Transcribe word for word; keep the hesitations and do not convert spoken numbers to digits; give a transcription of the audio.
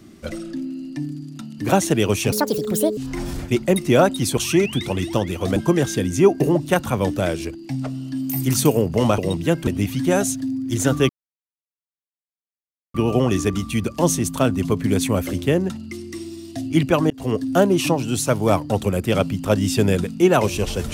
Grâce à des recherches scientifiques poussées, les M T A qui surchent tout en étant des remèdes commercialisés auront quatre avantages. Ils seront bons marrons bientôt efficaces, ils intégreront les habitudes ancestrales des populations africaines, ils permettront un échange de savoir entre la thérapie traditionnelle et la recherche actuelle,